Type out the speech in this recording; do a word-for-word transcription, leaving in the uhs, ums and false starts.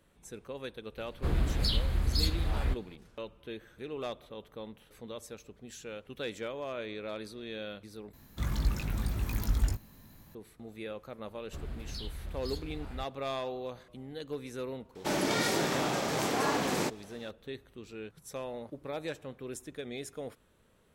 cyrkowej, tego teatru ulicznego z Lili Lublin. Od tych wielu lat, odkąd Fundacja Sztuk Mistrze tutaj działa i realizuje wizerunków, mówię o Karnawale Sztuk Mistrzów, to Lublin nabrał innego wizerunku. Do widzenia tych, którzy chcą uprawiać tą turystykę miejską.